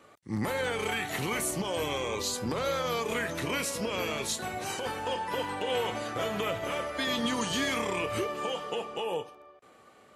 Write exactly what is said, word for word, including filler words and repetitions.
Merry Christmas! Merry Christmas! Ho, ho, ho, ho! And a Happy New Year! Ho, ho, ho!